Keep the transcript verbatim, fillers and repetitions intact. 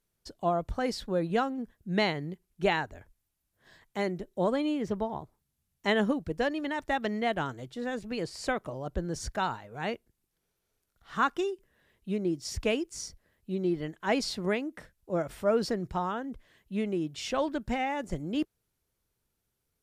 are a place where young men gather. And all they need is a ball and a hoop. It doesn't even have to have a net on it. It just has to be a circle up in the sky, right? Hockey, you need skates. You need an ice rink or a frozen pond. You need shoulder pads and knee